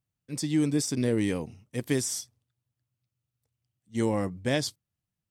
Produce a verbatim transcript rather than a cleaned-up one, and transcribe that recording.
into you in this scenario. If it's your best